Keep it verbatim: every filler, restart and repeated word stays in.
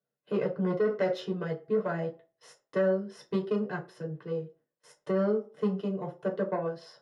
He admitted that she might be right, still speaking absently, still thinking of the divorce.